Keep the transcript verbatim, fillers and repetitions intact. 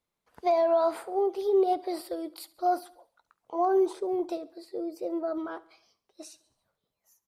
There are fourteen episodes plus one short episode in the manga series.